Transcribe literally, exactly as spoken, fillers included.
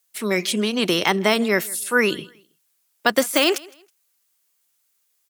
from your community, and then you're free. But the same